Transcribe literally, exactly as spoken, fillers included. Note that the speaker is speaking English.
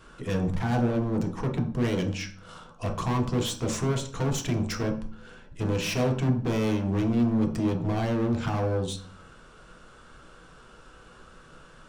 and paddling with a crooked branch, accomplished the first coasting trip in a sheltered bay ringing with the admiring howls